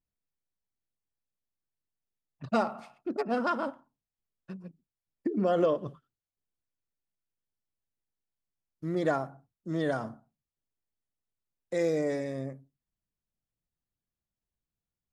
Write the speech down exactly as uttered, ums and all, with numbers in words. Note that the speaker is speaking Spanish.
Malo. Mira, mira. eh,